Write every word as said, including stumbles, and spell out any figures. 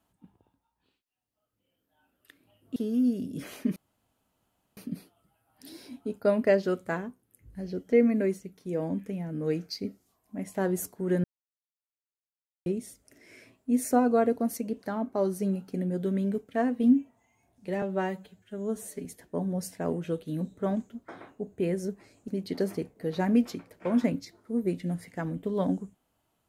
E, e como que a Jo tá? A Jo terminou isso aqui ontem à noite, mas estava escura. E só agora eu consegui dar uma pausinha aqui no meu domingo pra vir gravar aqui pra vocês, tá bom? Mostrar o joguinho pronto, o peso e medidas dele, que eu já medi, tá bom, gente? Pro vídeo não ficar muito longo,